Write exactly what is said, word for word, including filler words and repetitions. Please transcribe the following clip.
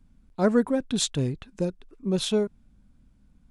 I regret to state that Monsieur